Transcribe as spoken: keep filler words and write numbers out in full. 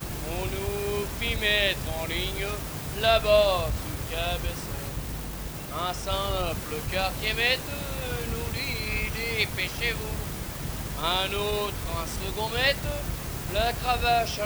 On nous fit mettre en ligne là-bas sous cabesson. Un simple quartier-mètre nous dit dépêchez-vous. Un autre, un second mètre, la cravache à